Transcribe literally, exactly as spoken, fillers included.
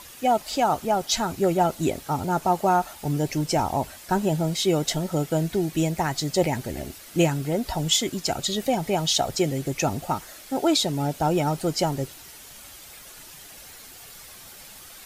要跳要唱又要演啊。那包括我们的主角哦，冈田亨是由成河跟渡边大志这两个人两人同饰一角，这是非常非常少见的一个状况。那为什么导演要做这样的